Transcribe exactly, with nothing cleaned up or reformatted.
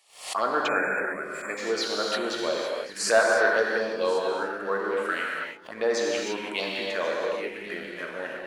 On returning, Nicholas went up to his wife, who sat with her head bent low over her embroidery frame, and as usual began to tell her what he had been doing that morning.